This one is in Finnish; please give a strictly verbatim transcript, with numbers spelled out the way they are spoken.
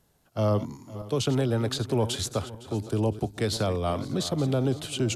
Toisen neljänneksen tuloksista kuultiin loppukesällä. Missä mennään nyt syys